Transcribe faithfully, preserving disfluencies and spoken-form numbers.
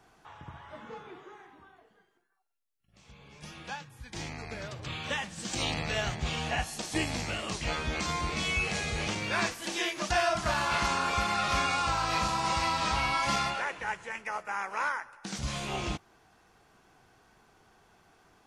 That's the jingle bell. That's the jingle bell. That's the jingle bell. That's the jingle bell rock. That's the jingle bell rock.